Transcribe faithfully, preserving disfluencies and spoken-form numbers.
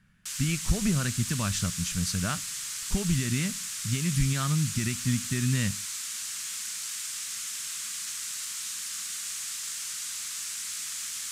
Bir KOBİ hareketi başlatmış mesela. KOBİ'leri yeni dünyanın gerekliliklerine